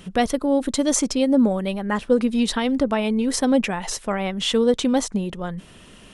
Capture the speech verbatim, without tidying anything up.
You'd better go over to the city in the morning, and that will give you time to buy a new summer dress, for I am sure that you must need one.